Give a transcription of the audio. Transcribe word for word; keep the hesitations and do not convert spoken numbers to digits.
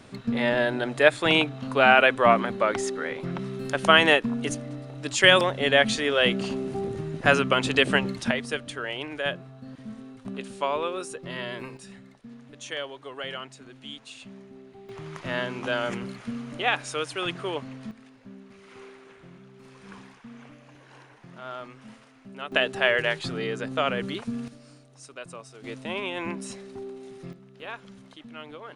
and I'm definitely glad I brought my bug spray. I find that it's the trail, it actually like has a bunch of different types of terrain that it follows, and the trail will go right onto the beach, and um, yeah, so it's really cool. Um, not that tired actually as I thought I'd be, so that's also a good thing, and yeah, keeping on going.